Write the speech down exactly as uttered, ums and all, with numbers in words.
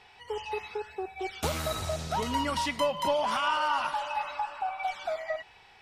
Juninho chegou, porra!